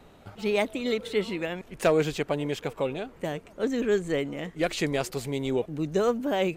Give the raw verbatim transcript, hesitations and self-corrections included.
Że ja tyle przeżyłam. I całe życie pani mieszka w Kolnie? Tak, od urodzenia. Jak się miasto zmieniło? Budowa,